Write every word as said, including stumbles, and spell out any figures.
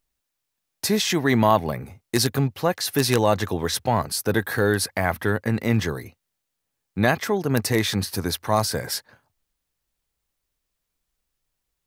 Tissue remodeling is a complex physiological response that occurs after an injury. Natural limitations to this process